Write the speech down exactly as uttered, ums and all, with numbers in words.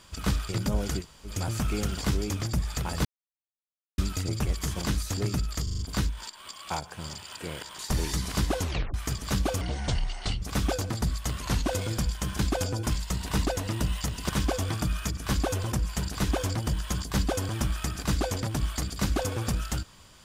You know you make my skin sweet. I need to get some sleep. I can't get sleep.